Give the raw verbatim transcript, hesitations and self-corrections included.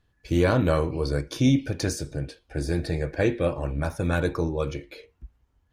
Peano was a key participant, presenting a paper on mathematical logic.